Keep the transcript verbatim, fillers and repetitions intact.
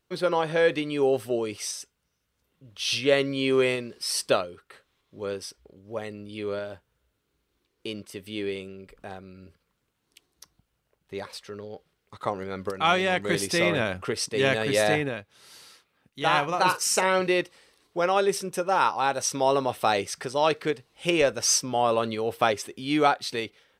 When I heard in your voice genuine stoke was when you were interviewing um, the astronaut. I can't remember her name. Oh yeah, I'm Christina. Really Christina. Yeah, Christina. Yeah, that, well, that, that was... sounded. When I listened to that, I had a smile on my face because I could hear the smile on your face that you actually